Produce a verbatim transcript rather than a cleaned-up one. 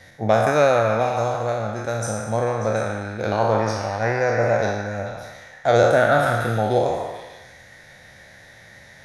وبعد كده واحدة واحدة بقى لمّا بديت أنزل أتمرّن بدأ ال العضل يظهر عليَّ، بدأ ال أ بدأت أفهم في الموضوع أكتر.